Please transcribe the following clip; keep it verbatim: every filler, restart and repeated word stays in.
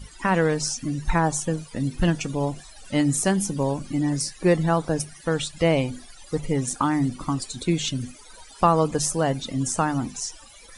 Hatteras, impassive, impenetrable, insensible, in as good health as the first day, with his iron constitution, followed the sledge in silence.